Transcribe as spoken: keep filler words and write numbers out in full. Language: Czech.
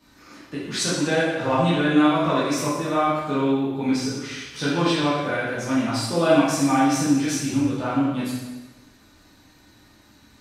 Teď už se bude hlavně dojednávat ta legislativa, kterou komise už předložila, která je takzvaně na stole, maximálně se může stihnout dotáhnout něco